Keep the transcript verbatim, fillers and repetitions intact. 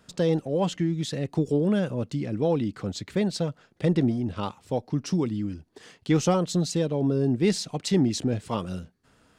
Dagen overskygges af corona og de alvorlige konsekvenser, pandemien har for kulturlivet. Georg Sørensen ser dog med en vis optimisme fremad.